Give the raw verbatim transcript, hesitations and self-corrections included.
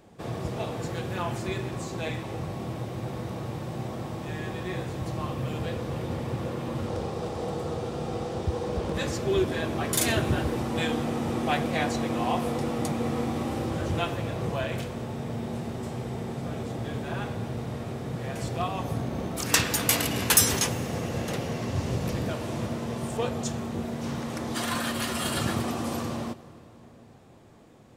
Oh, it's good. Now see if it's stable. And it is. It's not moving. This glue then I can do by casting off. There's nothing in the way. So I just do that. Cast off. Pick up the foot.